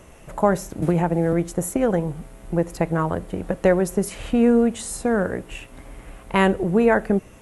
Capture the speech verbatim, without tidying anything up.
Of course, we haven't even reached the ceiling with technology, but there was this huge surge, and we are